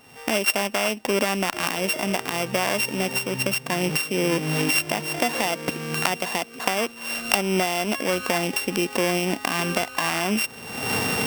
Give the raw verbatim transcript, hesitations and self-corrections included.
I started to run my eyes on the eyebrows next we're just going to set the head at the head part, and then we're going to be going on the arms